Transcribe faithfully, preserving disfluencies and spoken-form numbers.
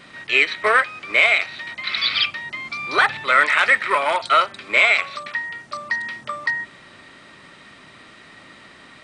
is for nest. Let's learn how to draw a nest.